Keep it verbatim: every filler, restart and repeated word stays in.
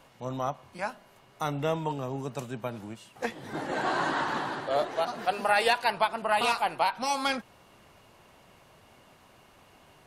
Mohon maaf. Ya? Anda mengganggu ketertiban kuis. Eh. Uh, Pak, kan merayakan, Pak, kan merayakan, Pak. Pak. Momen